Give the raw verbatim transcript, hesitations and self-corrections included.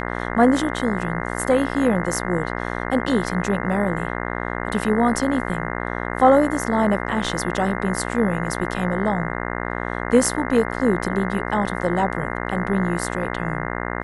My little children, stay here in this wood, and eat and drink merrily. But if you want anything, follow this line of ashes which I have been strewing as we came along. This will be a clue to lead you out of the labyrinth and bring you straight home.